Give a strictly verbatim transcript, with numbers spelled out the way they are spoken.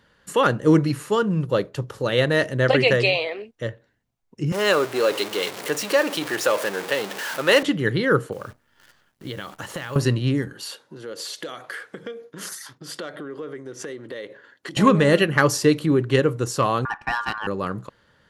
Fun. It would be fun, like, to plan it and everything. Like a game. Yeah, yeah, it would be like a game because you got to keep yourself entertained. Imagine you're here for, you know, a thousand years, just stuck, stuck reliving the same day. Could you imagine how sick you would get of the song alarm clock?